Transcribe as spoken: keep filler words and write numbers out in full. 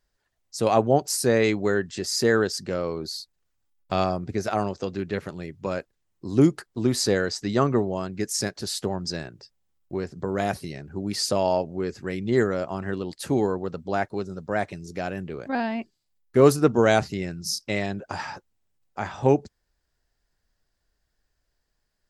So I won't say where Jacaerys goes um, because I don't know if they'll do differently, but Luke Lucerys, the younger one, gets sent to Storm's End with Baratheon, who we saw with Rhaenyra on her little tour where the Blackwoods and the Brackens got into it. Right. Goes to the Baratheons, and uh, I hope